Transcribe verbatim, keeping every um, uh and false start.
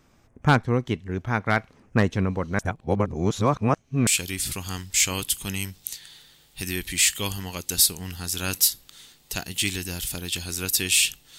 ภาคธุรกิจหรือภาครัฐในชนบทนั้นشریف رو هم شاد کنیم هدیه به پیشگاه مقدس اون حضرت تعجیل در فرج حضرتش